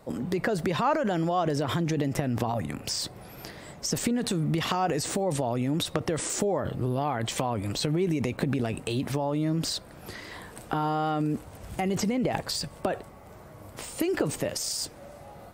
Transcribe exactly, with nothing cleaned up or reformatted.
Because Bihar al-Anwar is one hundred ten volumes. Safinat Bihar is four volumes, but they're four large volumes. So really, they could be like eight volumes. Um, and it's an index. But think of this.